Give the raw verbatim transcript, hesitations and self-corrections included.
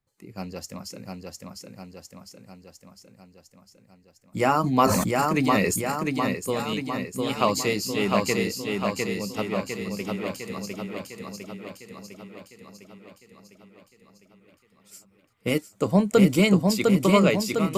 っていう感じはしてましたね。感じはしてましたね。感じはしてましたね。感じはしてましたね。感じはしてましたね。感じはしてましたね。いやー、まだ全くできないです。全くできないです。本当に、ニーハオシェイシェイだけで、シェイだけで、旅は来てました。旅は来てました。旅は来てました。旅は来てました。旅は来てました。えっと、本当に現地、本当に言葉が一番